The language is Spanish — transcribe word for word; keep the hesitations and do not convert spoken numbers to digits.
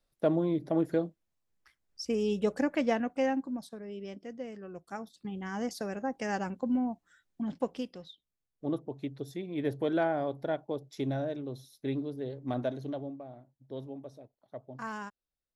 Está muy, está muy feo. Sí, yo creo que ya no quedan como sobrevivientes del holocausto ni nada de eso, ¿verdad? Quedarán como unos poquitos. Unos poquitos, sí. Y después la otra cochinada de los gringos de mandarles una bomba, dos bombas a, a Japón. Ah,